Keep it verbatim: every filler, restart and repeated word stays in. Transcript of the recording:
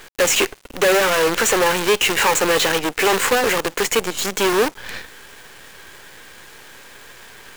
Parce que d'ailleurs, une fois ça m'est arrivé que, enfin ça m'est déjà arrivé plein de fois, genre de poster des vidéos